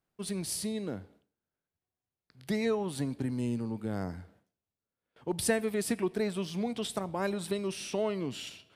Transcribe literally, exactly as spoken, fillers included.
nos ensina Deus em primeiro lugar. Observe o versículo três, dos muitos trabalhos vêm os sonhos,